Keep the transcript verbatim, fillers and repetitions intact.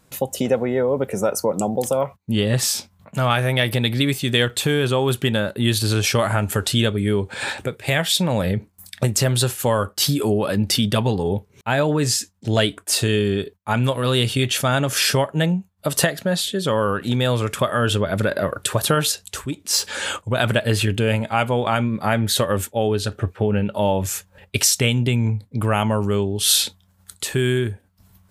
for T W O because that's what numbers are. Yes. No, I think I can agree with you there. Two has always been a, used as a shorthand for T W O. But personally, in terms of for T O and T O O, I always like to, I'm not really a huge fan of shortening of text messages or emails or Twitters or whatever it, or Twitters, tweets, or whatever it is you're doing. I've all, I'm I'm sort of always a proponent of extending grammar rules to